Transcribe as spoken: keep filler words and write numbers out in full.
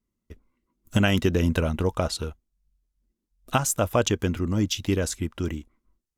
înainte de a intra într-o casă. Asta face pentru noi citirea Scripturii.